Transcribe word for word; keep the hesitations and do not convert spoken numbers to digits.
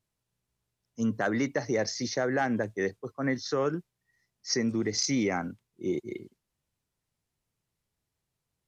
en tabletas de arcilla blanda que después con el sol se endurecían. Eh,